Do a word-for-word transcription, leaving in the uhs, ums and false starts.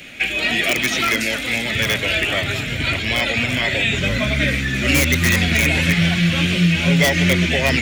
di arbitre suuf moo moo ma tere dox ci kaw ndax maa ko mën maa ko bu ñu ma dëkk yi ñu leen ko teg bu baax ku ko xam